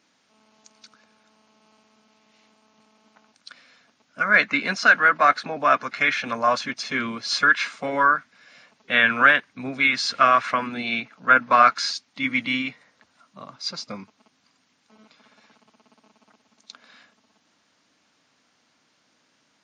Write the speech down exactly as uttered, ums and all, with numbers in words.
Alright, the Inside Redbox mobile application allows you to search for and rent movies uh, from the Redbox D V D uh, system.